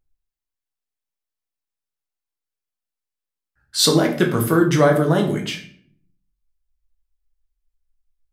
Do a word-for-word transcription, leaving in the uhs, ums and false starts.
Select the preferred driver language.